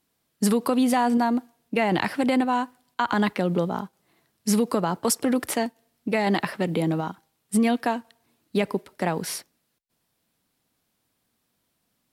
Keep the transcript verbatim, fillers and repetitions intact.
Zvukový záznam Gajana Achverdianová a Anna Kelblová. Zvuková postprodukce Gajana Achverdianová. Znělka Jakub Kraus.